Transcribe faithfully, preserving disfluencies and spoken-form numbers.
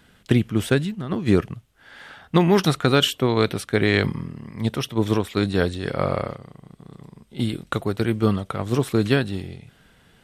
три плюс один, оно верно. Но можно сказать, что это скорее не то чтобы взрослые дяди, а и какой-то ребенок, а взрослые дяди